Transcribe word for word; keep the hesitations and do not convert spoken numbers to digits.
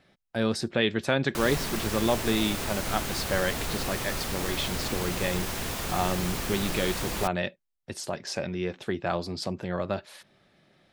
I also played Return to Grace, which is a lovely kind of atmospheric, just like exploration story game, um, where you go to a planet. It's like set in the year three thousand something or other.